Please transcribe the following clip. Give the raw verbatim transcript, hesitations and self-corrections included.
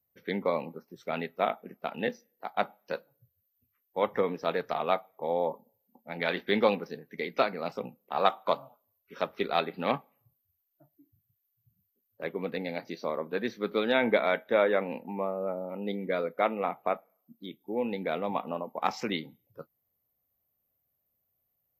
bengkong terus disukani tak litaknis ta'addad. Padha misale talak ko nganggo alif bengkong terus ini tiga itak langsung talaqqat bi khatfil alif no. Saya pentingnya ngaji sorof. Jadi sebetulnya enggak ada yang meninggalkan lafaz iku ninggalno makna apa asli.